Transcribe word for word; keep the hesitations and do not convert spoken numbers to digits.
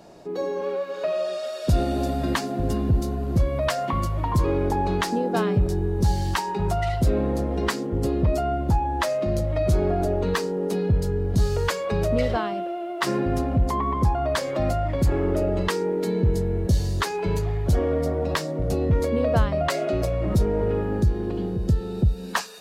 New vibe. New vibe.